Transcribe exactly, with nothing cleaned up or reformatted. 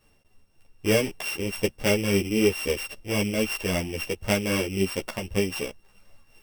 Young is the primary lyricist, while Nightdown is the primary music composer.